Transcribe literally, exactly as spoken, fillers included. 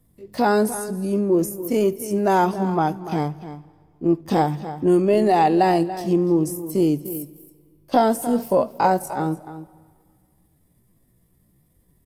Kansụl Imo Steeti na-ahụ maka nka na omenala nke Imo State, Council for Arts and